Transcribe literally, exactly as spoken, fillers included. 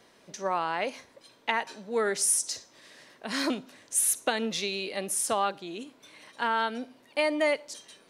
dry, at worst um, spongy and soggy, um, and that